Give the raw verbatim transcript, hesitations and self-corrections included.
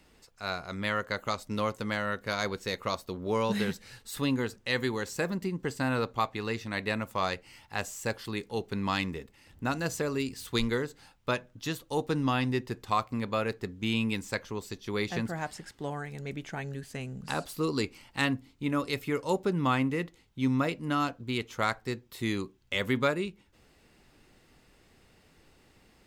uh, America, across North America, I would say across the world. There's swingers everywhere. seventeen percent of the population identify as sexually open-minded. Not necessarily swingers, but just open-minded to talking about it, to being in sexual situations. And perhaps exploring and maybe trying new things. Absolutely. And, you know, if you're open-minded, you might not be attracted to everybody,